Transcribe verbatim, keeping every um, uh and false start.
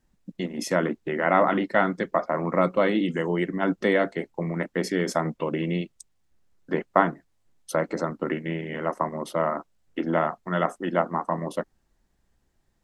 iniciales, llegar a Alicante, pasar un rato ahí y luego irme a Altea, que es como una especie de Santorini de España. Sabes que Santorini es la famosa isla, una de las islas más famosas